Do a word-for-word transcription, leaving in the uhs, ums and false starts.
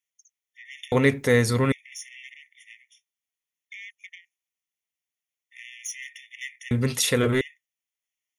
أغنية زوروني البنت الشلبية.